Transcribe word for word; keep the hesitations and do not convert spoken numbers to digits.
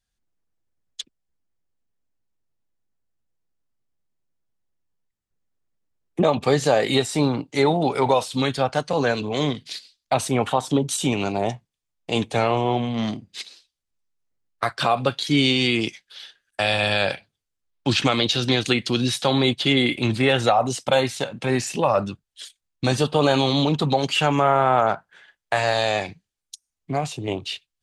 Não, pois é. E assim, eu, eu gosto muito, eu até tô lendo um, assim, eu faço medicina, né? Então, acaba que é, ultimamente as minhas leituras estão meio que enviesadas para esse, para esse lado. Mas eu tô lendo um muito bom que chama. é, Nossa, gente.